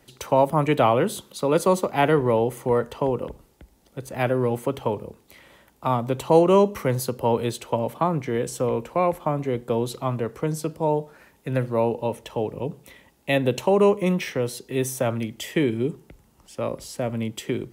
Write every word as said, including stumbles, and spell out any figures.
twelve hundred dollars. So let's also add a row for total. Let's add a row for total. Uh, the total principal is twelve hundred. So twelve hundred goes under principal in the row of total. And the total interest is seventy-two. So seventy-two.